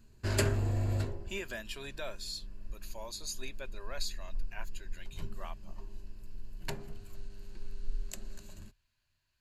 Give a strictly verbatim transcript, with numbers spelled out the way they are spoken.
He eventually does, but falls asleep at the restaurant after drinking grappa.